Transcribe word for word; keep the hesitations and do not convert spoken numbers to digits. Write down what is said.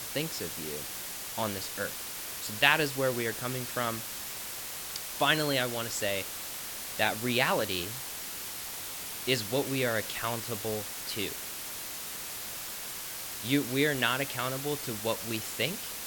thinks of you on this earth. So that is where we are coming from. Finally, I want to say that reality is what we are accountable to. You, we are not accountable to what we think.